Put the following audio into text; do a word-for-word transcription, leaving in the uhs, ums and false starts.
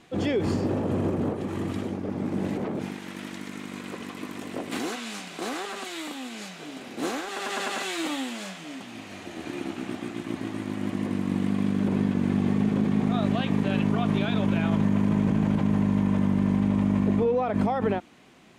Juice. Oh, I like that it brought the idle down. It blew a lot of carbon out.